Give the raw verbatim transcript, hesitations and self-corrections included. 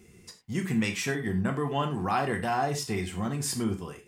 you can make sure your number one ride or die stays running smoothly.